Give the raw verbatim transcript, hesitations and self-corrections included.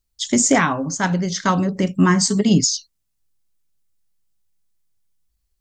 artificial, sabe? Dedicar o meu tempo mais sobre isso.